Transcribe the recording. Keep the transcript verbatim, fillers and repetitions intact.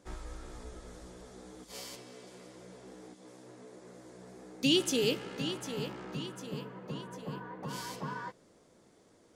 D J, D J, D J, D J.